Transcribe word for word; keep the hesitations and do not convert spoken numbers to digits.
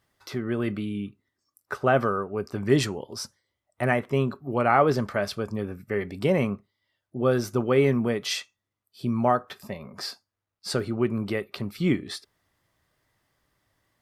to really be clever with the visuals. And I think what I was impressed with near the very beginning was the way in which he marked things so he wouldn't get confused.